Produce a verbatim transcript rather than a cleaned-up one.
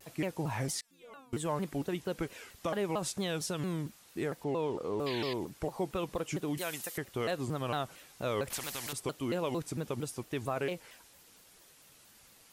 taky jako hezký, vizuálně poutavý klip. Tady vlastně jsem jako uh, pochopil, proč je to udělaný tak, jak to je. To znamená, uh, chceme tam dostat tu hlavu, chceme tam dostat ty vary.